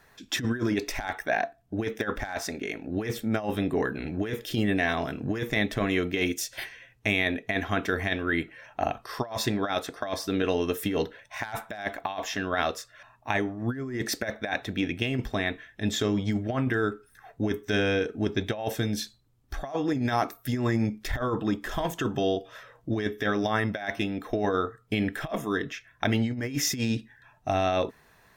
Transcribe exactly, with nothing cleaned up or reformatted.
to really attack that with their passing game, with Melvin Gordon, with Keenan Allen, with Antonio Gates and and Hunter Henry, uh, crossing routes across the middle of the field, halfback option routes. I really expect that to be the game plan. And so you wonder with the with the Dolphins probably not feeling terribly comfortable with their linebacking core in coverage. I mean, you may see uh,